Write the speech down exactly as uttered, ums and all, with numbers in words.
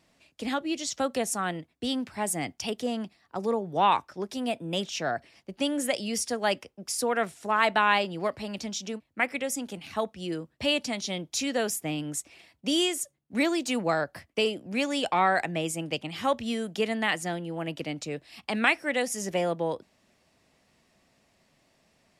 can help you just focus on being present, taking a little walk, looking at nature, the things that used to like sort of fly by and you weren't paying attention to. Microdosing can help you pay attention to those things. These really do work. They really are amazing. They can help you get in that zone you want to get into. And microdose is available